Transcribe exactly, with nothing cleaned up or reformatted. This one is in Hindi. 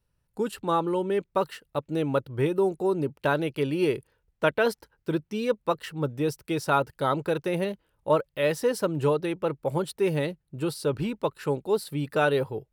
कुछ मामलों में पक्ष अपने मतभेदों को निपटाने के लिए तटस्थ तृतीय पक्ष मध्यस्थ के साथ काम करते हैं और ऐसे समझौते पर पहुँचते हैं जो सभी पक्षों को स्वीकार्य हो।